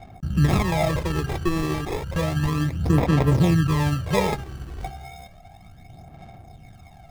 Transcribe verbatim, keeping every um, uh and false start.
My life at a school taught me this is a homegrown pet.